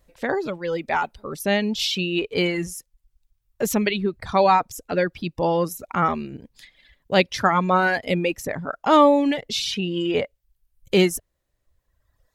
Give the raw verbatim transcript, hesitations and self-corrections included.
Farrah's a really bad person. She is somebody who co-ops other people's um, like trauma and makes it her own. She is